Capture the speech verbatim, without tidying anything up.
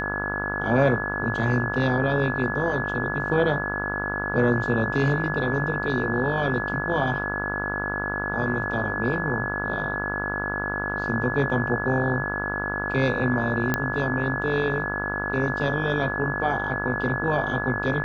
A ver, mucha gente habla de que no, Ancelotti fuera, pero Ancelotti es el- literalmente el que llevó al equipo a, a donde está ahora mismo. O sea, siento que tampoco que el Madrid últimamente quiere echarle la culpa a cualquier, jugua- a cualquier